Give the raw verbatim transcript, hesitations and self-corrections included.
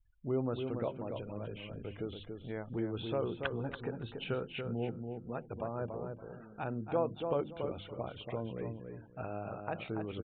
we almost we forgot almost my forgot generation because, because yeah, we yeah, were so, we were so let's get this church more, more like the Bible. And God, and God spoke, spoke to us quite strongly. strongly. Uh, actually, there was